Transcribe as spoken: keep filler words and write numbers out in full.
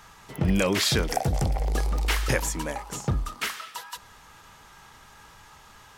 No sugar. Pepsi Max.